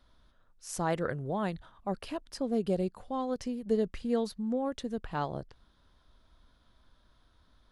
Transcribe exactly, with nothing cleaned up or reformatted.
Cider and wine are kept till they get a quality that appeals more to the palate.